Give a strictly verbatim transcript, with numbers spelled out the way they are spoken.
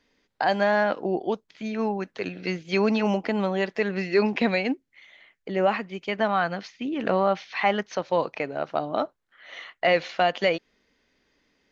انا واوضتي وتلفزيوني، وممكن من غير تلفزيون كمان، لوحدي كده مع نفسي، اللي هو في حالة صفاء كده، فاهمة؟ آه، فتلاقي